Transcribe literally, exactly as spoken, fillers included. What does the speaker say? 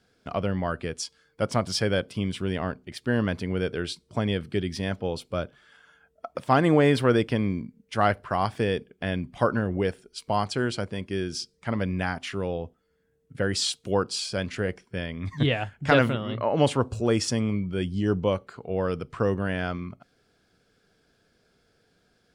other markets. That's not to say that teams really aren't experimenting with it. There's plenty of good examples, but finding ways where they can drive profit and partner with sponsors, I think, is kind of a natural, very sports-centric thing. Yeah, kind definitely. of almost replacing the yearbook or the program.